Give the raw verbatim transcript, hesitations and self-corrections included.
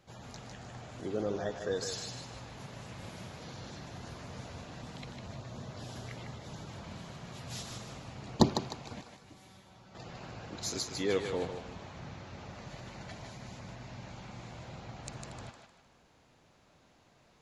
You're gonna like this. This is beautiful.